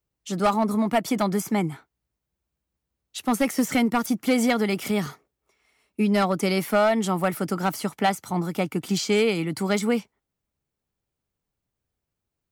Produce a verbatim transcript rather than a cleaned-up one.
Je dois rendre mon papier dans deux semaines. Je pensais que ce serait une partie de plaisir de l'écrire. Une heure au téléphone, j'envoie le photographe sur place prendre quelques clichés et le tour est joué.